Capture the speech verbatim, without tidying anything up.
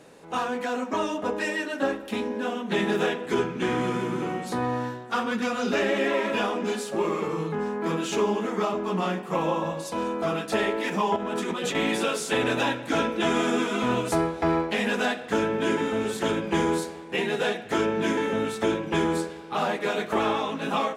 I gotta robe up into that kingdom, into that good news. I'm gonna lay down this world, gonna shoulder up on my cross, gonna take it home to my Jesus, into that good news, into that good news, good news, into that good news, good news. I got a crown and heart.